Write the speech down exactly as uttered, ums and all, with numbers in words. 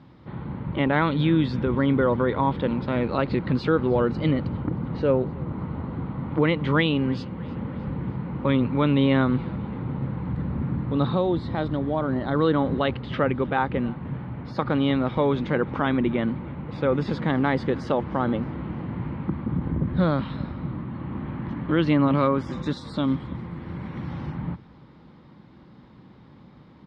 And I don't use the rain barrel very often because I like to conserve the water that's in it. So when it drains, I mean, when the um, when the hose has no water in it, I really don't like to try to go back and suck on the end of the hose and try to prime it again. So this is kind of nice because it's self-priming. Where's the inlet hose? It's just some